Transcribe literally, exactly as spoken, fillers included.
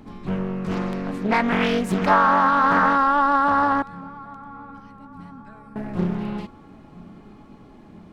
of memories you got.